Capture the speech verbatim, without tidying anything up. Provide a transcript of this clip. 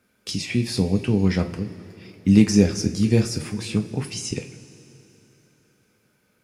qui suivent son retour au Japon, il exerce diverses fonctions officielles.